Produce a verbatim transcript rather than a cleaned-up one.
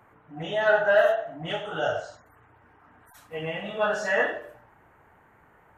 near the nucleus. In animal cell,